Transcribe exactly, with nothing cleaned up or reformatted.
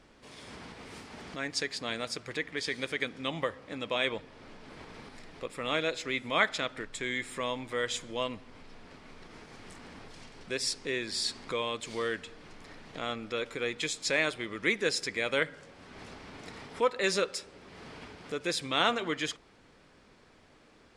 nine six nine, that's a particularly significant number in the Bible. But for now, let's read Mark chapter two from verse one. This is God's word. And uh, could I just say, as we would read this together, what is it that this man that we're just